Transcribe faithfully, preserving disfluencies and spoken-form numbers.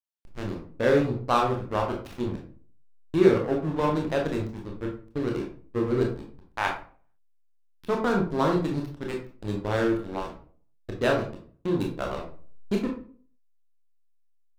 and was buried in flowers of Robert Schumann. Here, overwhelming evidences of versatility, virility, and tact. Chopin blinded his critics and admirers alike. A delicate, kingly fellow, he could